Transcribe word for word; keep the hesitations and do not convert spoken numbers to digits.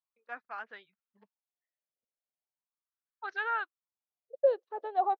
应该发生一次。我觉得就是他真的会